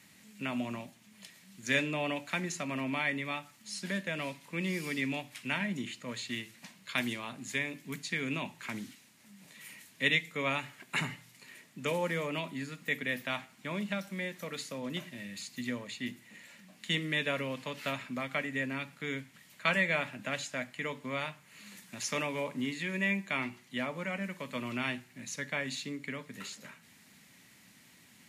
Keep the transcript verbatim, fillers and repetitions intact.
なもの。全能の神様の前にはすべての国々もないに等しい。神は全宇宙の神。エリックは同僚の譲ってくれたよんひゃくメートル走に出場し、金メダルを取ったばかりでなく、彼が出した記録はその後にじゅうねんかん破られることのない世界新記録でした。